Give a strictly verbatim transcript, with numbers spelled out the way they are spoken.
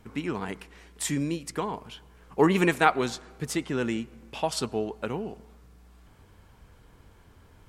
be like to meet God, or even if that was particularly possible at all.